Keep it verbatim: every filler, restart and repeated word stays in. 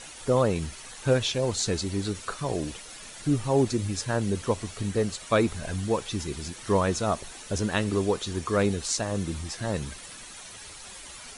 Dying, Herschel says it is of cold. Who holds in his hand the drop of condensed vapour and watches it as it dries up, as an angler watches a grain of sand in his hand?